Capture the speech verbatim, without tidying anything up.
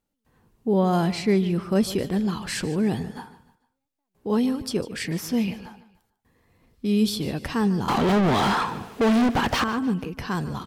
我是雨和雪的老熟人了，我有九十岁了。雨雪看老了我，我也把他们给看老